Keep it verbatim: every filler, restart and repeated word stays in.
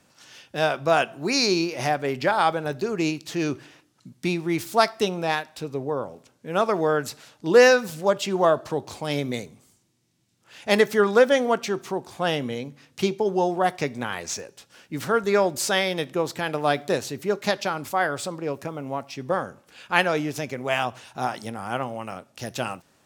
Uh, but we have a job and a duty to be reflecting that to the world. In other words, live what you are proclaiming. And if you're living what you're proclaiming, people will recognize it. You've heard the old saying, it goes kind of like this. If you'll catch on fire, somebody will come and watch you burn. I know you're thinking, well, uh, you know, I don't want to catch on.